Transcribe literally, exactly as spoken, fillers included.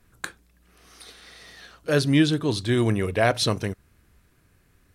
As musicals do when you adapt something,